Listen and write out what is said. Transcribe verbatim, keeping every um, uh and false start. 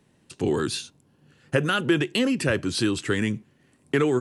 force had not been to any type of SEALs training in over